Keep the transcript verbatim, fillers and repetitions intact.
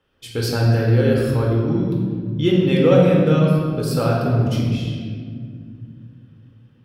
به صندلی‌های خالی بود یه نگاه انداخت به ساعت مچیش.